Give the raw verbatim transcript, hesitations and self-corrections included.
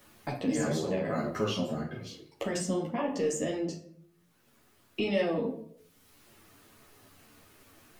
practice yes, or whatever. Right. Personal practice. Personal practice. And, you know,